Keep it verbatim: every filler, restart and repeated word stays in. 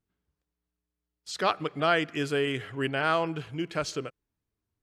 Scot McKnight is a renowned New Testament